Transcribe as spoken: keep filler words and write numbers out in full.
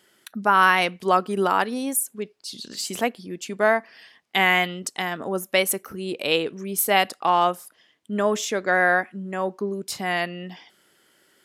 by Bloggy Lotties, which she's like a YouTuber, and um, it was basically a reset of no sugar, no gluten,